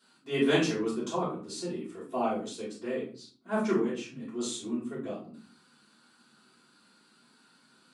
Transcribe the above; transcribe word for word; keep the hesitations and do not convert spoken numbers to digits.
The adventure was the talk of the city for five or six days, after which it was soon forgotten.